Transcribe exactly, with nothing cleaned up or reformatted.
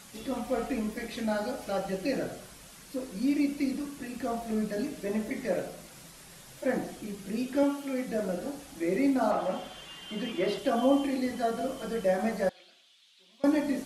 Discomfort infection ಆಗೋ ಸಾಧ್ಯತೆ ಇರುತ್ತೆ. ಸೊ ಈ ರೀತಿ ಇದು ಪ್ರೀಕಮ್ ಫ್ಲೂಯಿಡ್ ಅಲ್ಲಿ ಬೆನಿಫಿಟ್ ಇರುತ್ತೆ. ಫ್ರೆಂಡ್ಸ್, ಈ ಪ್ರೀಕಮ್ ಫ್ಲೂಯಿಡ್ ಅನ್ನೋದು ವೆರಿ ನಾರ್ಮಲ್. ಇದು ಎಷ್ಟು ಅಮೌಂಟ್ ರಿಲೀಸ್ ಆದರೂ ಅದು ಡ್ಯಾಮೇಜ್ ಆಗಿಲ್ಲ. ತುಂಬಾನೇ